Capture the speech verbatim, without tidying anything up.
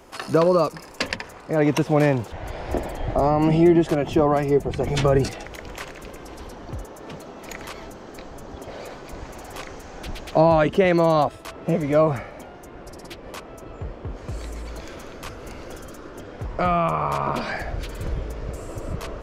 doubled up. I gotta get this one in. Um, you're just gonna chill right here for a second, buddy. Oh, he came off. There we go. Ah.